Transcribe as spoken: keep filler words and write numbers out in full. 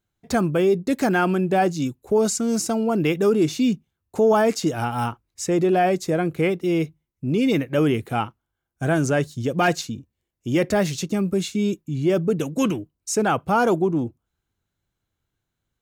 Ya tambayi duka namun daji ko sun san wanda ya ɗaure shi, kowa ya ce a'a. Sai dila ya ce, ranka ya daɗe, ni ne na ɗaure ka. Ran zaki ya ɓaci, ya tashi cikin fushi ya bi da gudu. Suna fara gudu